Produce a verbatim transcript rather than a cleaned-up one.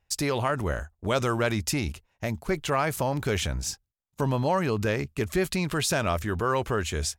steel hardware, weather-ready teak, and quick-dry foam cushions. For Memorial Day, get fifteen percent off your Burrow purchase